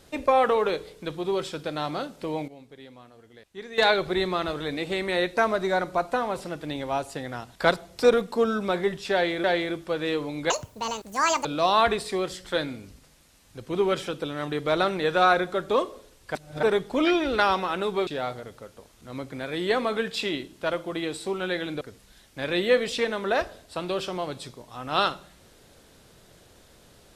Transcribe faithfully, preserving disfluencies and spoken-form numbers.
வெளிப்பாடோடு இந்த புது வருஷத்தை நாம துவங்குவோம் பிரியமானவர்களே. இறுதியாக பிரியமானவர்களே, நெகேமியா எட்டாம் அதிகாரம் பத்தாம் வசனத்தை நீங்க வாசிங்கன்னா, கர்த்தருக்குள் மகிழ்ச்சியா இருப்பதே உங்க Lord is your strength. இந்த புது வருஷத்துல நம்முடைய பலன் எதா இருக்கட்டும், கர்த்தருக்குள் நாம் அனுபவியாக இருக்கட்டும். நமக்கு நிறைய மகிழ்ச்சி தரக்கூடிய சூழ்நிலைகள் இந்த நிறைய விஷயம் நம்மள சந்தோஷமா வச்சுக்கும். ஆனா